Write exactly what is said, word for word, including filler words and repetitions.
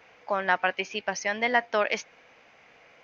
con la participación del actor